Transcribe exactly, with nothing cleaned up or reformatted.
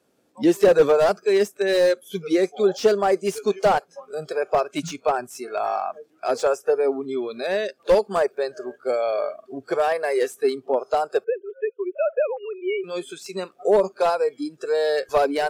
Este adevărat că este subiectul cel mai discutat între participanții la această reuniune, tocmai pentru că Ucraina este importantă pentru securitatea României. Noi susținem oricare dintre variante